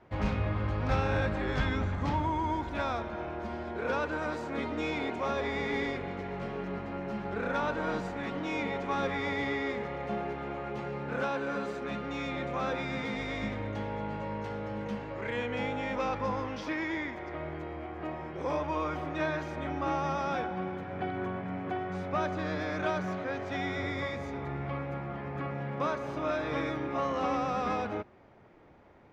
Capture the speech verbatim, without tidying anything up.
На этих кухнях радостные дни твои, радостные дни твои, радостные дни твои. Времени вагон жить, обувь не снимай, спать и расходиться по своим палатам.